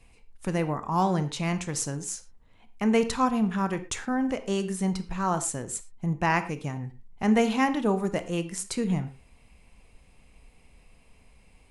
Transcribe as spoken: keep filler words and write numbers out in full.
for they were all enchantresses, and they taught him how to turn the eggs into palaces and back again, and they handed over the eggs to him.